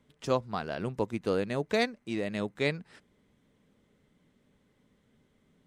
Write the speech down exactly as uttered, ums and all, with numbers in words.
Chosmalal, un poquito de Neuquén y de Neuquén